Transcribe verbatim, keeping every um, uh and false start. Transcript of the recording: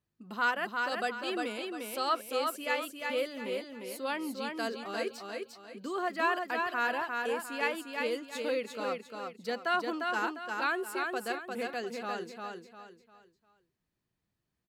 भारत कबड्डी में सब एशियाई खेल में स्वर्ण जीतल अछि। दू हजार अठारह एशियाई खेल छोड़ि कऽ जतय हुनका कांस्य पदक भेटल छल।